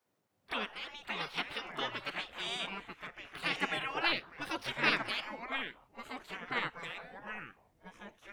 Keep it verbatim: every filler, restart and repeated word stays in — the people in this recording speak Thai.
ก่อนหน้านี้ก็แค่ทำตัวเป็นกันเองใครจะไปรู้ล่ะว่าเขาคิดแบบนั้นว่าเขาคิดแบบนั้น